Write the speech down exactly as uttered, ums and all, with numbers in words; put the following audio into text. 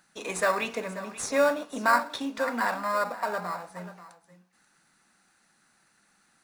Esaurite le munizioni, i Macchi tornarono alla base.